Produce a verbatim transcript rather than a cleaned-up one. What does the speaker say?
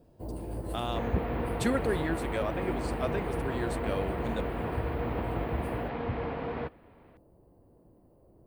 Um, two or three years ago, I think it was, I think it was three years ago when the